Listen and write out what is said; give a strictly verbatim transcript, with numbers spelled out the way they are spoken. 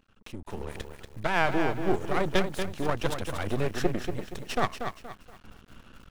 you call it, bad or good, I don't think you are justified in attributing it to chance.